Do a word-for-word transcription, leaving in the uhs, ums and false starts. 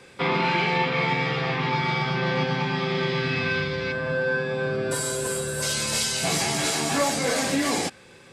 Stronger than you.